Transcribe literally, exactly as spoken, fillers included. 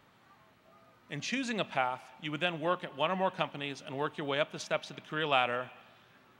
In choosing a path, you would then work at one or more companies and work your way up the steps of the career ladder